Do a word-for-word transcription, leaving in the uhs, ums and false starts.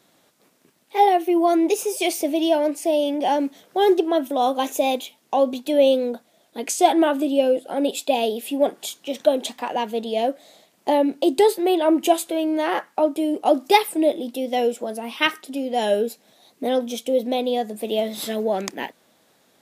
Hello everyone, this is just a video on saying, um, when I did my vlog I said I'll be doing like a certain amount of videos on each day. If you want to just go and check out that video. Um, it doesn't mean I'm just doing that. I'll do, I'll definitely do those ones. I have to do those. Then I'll just do as many other videos as I want. That